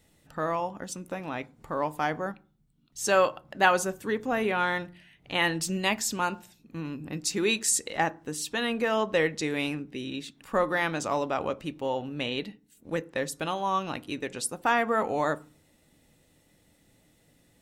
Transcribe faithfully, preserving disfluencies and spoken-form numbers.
pearl or something, like pearl fiber. So that was a three-play yarn. And next month, in two weeks, at the Spinning Guild, they're doing the program is all about what people made with their spin-along, like either just the fiber or